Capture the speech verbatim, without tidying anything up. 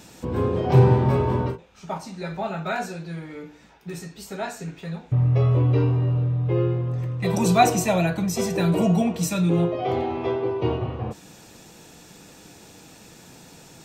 Je suis parti de la, la base de, de cette piste-là, c'est le piano. Les grosses basses qui servent là, comme si c'était un gros gong qui sonne au loin.